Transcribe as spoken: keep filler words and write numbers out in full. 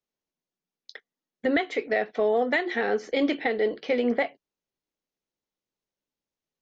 The metric therefore then has independent killing vectors.